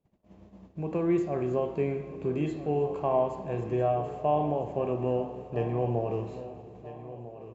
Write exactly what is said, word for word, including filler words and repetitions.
Motorists are resorting to these old cars as they are far more affordable than newer models